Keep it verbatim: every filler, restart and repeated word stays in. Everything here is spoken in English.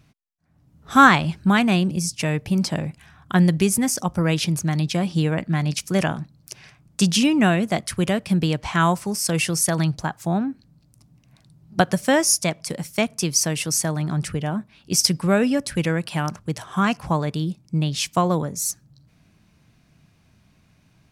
Hi, my name is Jo Pinto. I'm the Business Operations Manager here at Manage Flitter. Did you know that Twitter can be a powerful social selling platform? But the first step to effective social selling on Twitter is to grow your Twitter account with high-quality niche followers.